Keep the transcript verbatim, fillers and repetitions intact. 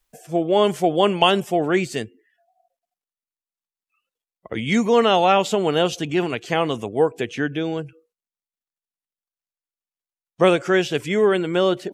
for one, for one mindful reason. Are you going to allow someone else to give an account of the work that you're doing? Brother Chris, if you were in the military,